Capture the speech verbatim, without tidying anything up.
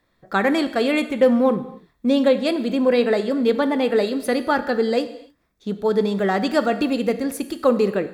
கடனில் கையெழுத்திடும் முன் நீங்கள் ஏன் விதிமுறைகளையும் நிபந்தனைகளையும் சரிபார்க்கவில்லை? இப்போது நீங்கள் அதிக வட்டி விகிதத்தில் சிக்கிக் கொண்டீர்கள்.